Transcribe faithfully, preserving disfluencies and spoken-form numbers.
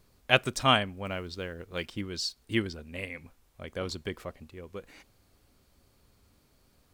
at the time when I was there, like he was he was a name. Like that was a big fucking deal. But